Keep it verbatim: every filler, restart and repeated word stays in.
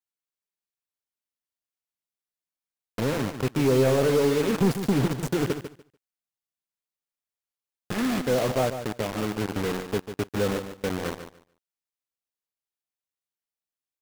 Peki yayalara yol verir misiniz? Abarttık ama özür dilerim. Çok kötülemek istemiyorum.